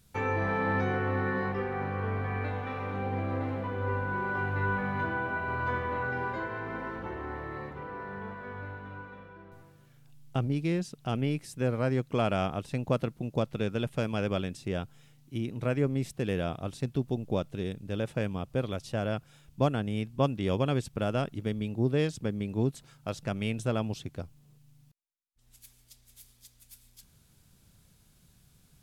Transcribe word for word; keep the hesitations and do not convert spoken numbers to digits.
Amigues, amics de Ràdio Clara, al cent quatre punt quatre de l'F M de València i Ràdio Mistelera, al cent u punt quatre de l'F M per la Xara, bona nit, bon dia o bona vesprada i benvingudes, benvinguts als Camins de la Música.